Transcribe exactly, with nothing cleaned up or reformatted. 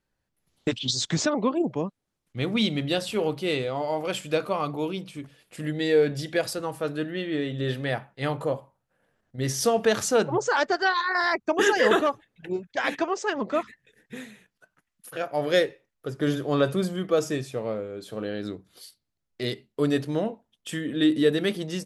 Et tu sais ce que c'est un gorille ou pas? Mais oui, mais bien sûr, ok. En, en vrai, je suis d'accord, un gorille, tu, tu lui mets euh, dix personnes en face de lui, euh, il est mère. Et encore. Mais cent Comment personnes. ça? Attends, attends, attends, comment ça et encore? Euh, ah, Comment ça et encore? Frère, en vrai, parce que je- on l'a tous vu passer sur, euh, sur les réseaux. Et honnêtement, tu, les- il y a des mecs qui disent